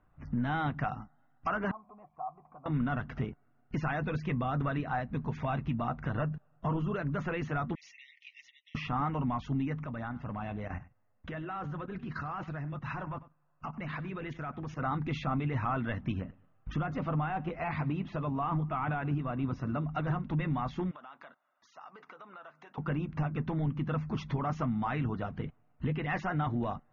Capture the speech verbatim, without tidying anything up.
ना का। और अगर हम तुम्हें साबित कदम न रखते, इस आयत और इसके बाद वाली आयत में कुफ्फार की बात का रद्द और हुजूर अक़दस अलैहिस्सलातु वस्सलाम शान और मासूमियत का बयान फरमाया गया है कि अल्लाह अज़्ज़ व जल की खास रहमत हर वक्त अपने हबीब अलैहिस्सलातु वस्सलाम के शामिल हाल रहती है। चुनांचे फरमाया कि ए हबीब सल्लल्लाहु तआला अलैहि वसल्लम, अगर हम तुम्हें मासूम बनाकर साबित कदम न रखते तो करीब था कि तुम उनकी तरफ कुछ थोड़ा सा माइल हो जाते, लेकिन ऐसा ना हुआ।